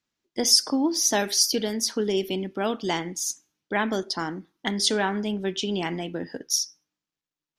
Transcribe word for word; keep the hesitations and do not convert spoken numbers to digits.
The school serves students who live in Broadlands, Brambleton and surrounding Virginia neighborhoods.